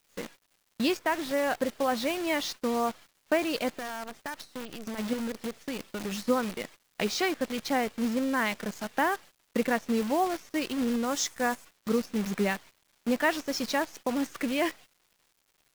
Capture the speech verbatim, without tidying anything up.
Есть также предположение, что фейри — это восставшие из могил мертвецы, то бишь зомби. А еще их отличает неземная красота, прекрасные волосы и немножко грустный взгляд. Мне кажется, сейчас по Москве